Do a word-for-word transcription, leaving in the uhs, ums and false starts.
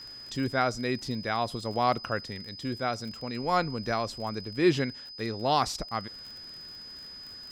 two thousand eighteen, Dallas was a wild card team. In two thousand twenty-one, when Dallas won the division, they lost.